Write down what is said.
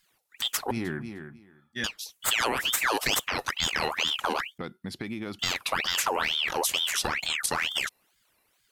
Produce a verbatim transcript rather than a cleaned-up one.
Weird. Weird. Yeah. But Miss Piggy goes.